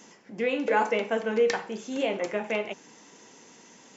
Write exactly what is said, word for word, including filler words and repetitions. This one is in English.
during Joel's twenty first birthday party he and the girlfriend